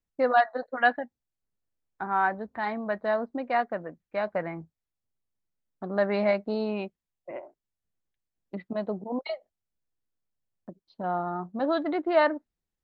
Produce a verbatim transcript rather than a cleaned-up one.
उसके बाद जो थोड़ा सा, हाँ जो टाइम बचा है उसमें क्या कर क्या करें? मतलब ये है कि अ, इसमें तो घूमने। अच्छा, मैं सोच रही थी यार,